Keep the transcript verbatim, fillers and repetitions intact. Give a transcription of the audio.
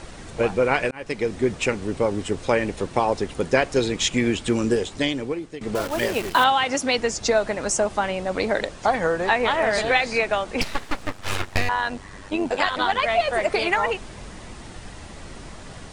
But but I, and I think a good chunk of Republicans are playing it for politics, but that doesn't excuse doing this. Dana, what do you think about what Matthew? You, oh, I just made this joke, and it was so funny, and nobody heard it. I heard it. I heard, I heard it. it. Greg giggled. um, you can count on Greg for a giggle. Okay, you know what he...